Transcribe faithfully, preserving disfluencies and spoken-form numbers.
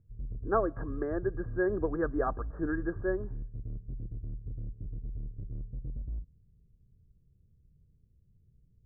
not only commanded to sing, but we have the opportunity to sing.